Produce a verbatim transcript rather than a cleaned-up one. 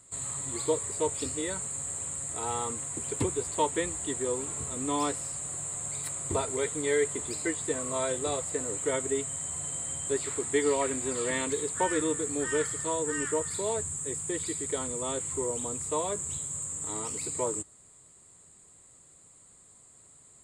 you've got this option here um, to put this top in, give you a, a nice flat working area, keeps your fridge down low, lower centre of gravity, lets you put bigger items in around it. It's probably a little bit more versatile than the drop slide, especially if you're going a load pour on one side. Um, it's surprising.